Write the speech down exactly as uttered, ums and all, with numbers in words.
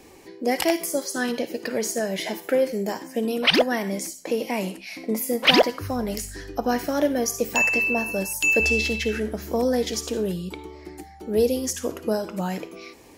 Decades of scientific research have proven that phonemic awareness, P A, and synthetic phonics are by far the most effective methods for teaching children of all ages to read. Reading is taught worldwide.